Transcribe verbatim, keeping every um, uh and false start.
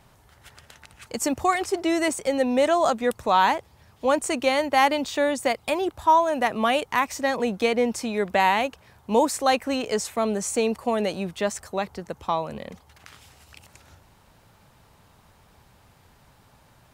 It's important to do this in the middle of your plot. Once again, that ensures that any pollen that might accidentally get into your bag most likely is from the same corn that you've just collected the pollen in.